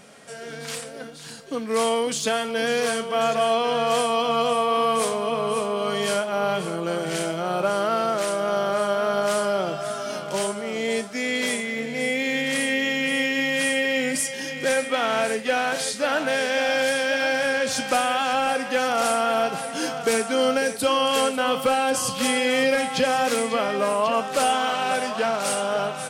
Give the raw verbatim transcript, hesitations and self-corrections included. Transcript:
روشن برای اهل حرم امیدی نیست به برگشتنش. برگرد بدون تو نفس گیر کربلا، برگرد